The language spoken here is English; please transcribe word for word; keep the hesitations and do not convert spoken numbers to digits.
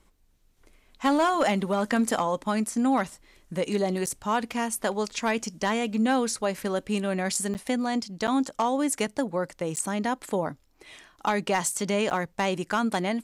Hello and welcome to All Points North, the Yle News podcast that will try to diagnose why Filipino nurses in Finland don't always get the work they signed up for. Our guests today are Päivi Kantanen